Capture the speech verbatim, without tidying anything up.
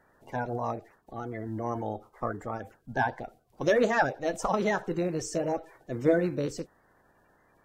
catalog on your normal hard drive backup. Well, there you have it. That's all you have to do to set up a very basic